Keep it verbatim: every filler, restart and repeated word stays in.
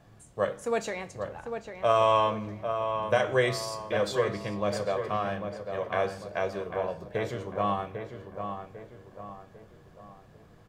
Right. So what's your answer right. to that? So what's your answer? Um, um, that race, um, you know, sort of became less about time, you know, as as it evolved. The Pacers were gone. Pacers were gone. Pacers were gone.